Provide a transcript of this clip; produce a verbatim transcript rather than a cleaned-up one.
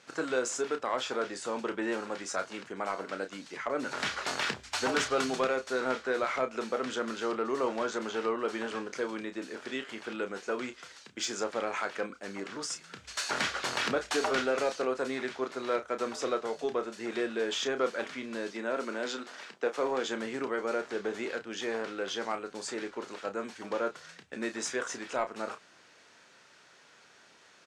السبت عشرة ديسمبر بداية من ماضي ساعتين في ملعب الملدي في حرنة. بالنسبة للمباراة نهار الأحد المبرمجة من الجولة الأولى ومواجهة من الجولة الأولى بين نجم المتلاوي والنادي الإفريقي في المتلاوي باش يظفر الحكم أمير لوسيف. مكتب الرابطة الوطنية لكرة القدم سلط عقوبة ضد هلال الشباب ألفين دينار من أجل تفوه جماهيره بعبارات بذيئة تجاه الجامعة التونسية لكرة القدم في مباراة النادي الصفاقسي اللي تلعبت نهار